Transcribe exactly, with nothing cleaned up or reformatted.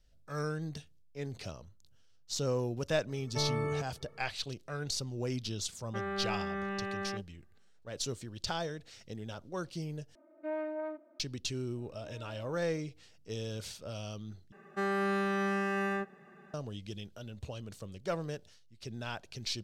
earned income. So what that means is you have to actually earn some wages from a job to contribute, right? So if you're retired and you're not working, contribute to uh, an I R A. If um, or you're getting unemployment from the government, you cannot contribute